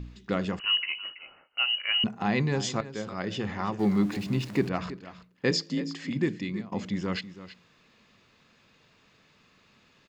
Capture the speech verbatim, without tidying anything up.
gleich auf. Eines hat der reiche Herr womöglich nicht gedacht. Es gibt viele Dinge auf dieser Stelle.